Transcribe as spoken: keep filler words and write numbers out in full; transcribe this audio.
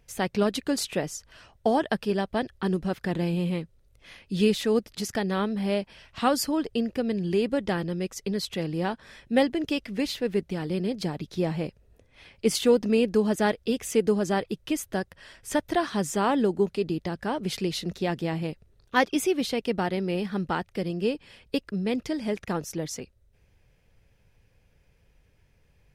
Psychological stress और अकेलापन अनुभव कर रहे हैं। ये शोध, जिसका नाम है household income in labour dynamics in Australia, Melbourne के एक विश्वविद्यालय ने जारी किया है। इस शोध में दो हज़ार एक से दो हज़ार इक्कीस तक सत्रह हज़ार लोगों के डेटा का विश्लेषण किया गया है। आज इसी विषय के बारे में हम बात करेंगे एक मेंटल हेल्थ काउंसलर से।